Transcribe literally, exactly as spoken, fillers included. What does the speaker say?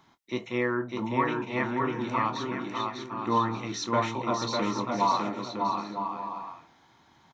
It aired the morning after the Oscars during a special episode of Live.